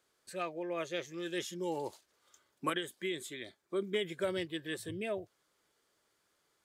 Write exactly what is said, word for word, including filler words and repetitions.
Să acolo așa și nu le dă și nouă, măresc pensiile. Păi medicamente trebuie să-mi iau.